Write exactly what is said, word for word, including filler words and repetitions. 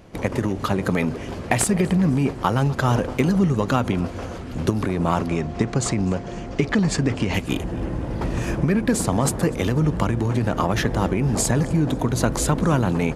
ඇතිරු කලිකමෙන් ඇස ගැටෙන මේ අලංකාර එළවලු වගාබිම් දුම්රිය මාර්ගයේ දෙපසින්ම එක ලෙස දැකිය හැකියි. මෙරට සමස්ත එළවලු පරිභෝජන අවශ්‍යතාවයෙන් සැලකිය යුතු කොටසක් සපුරාලන්නේ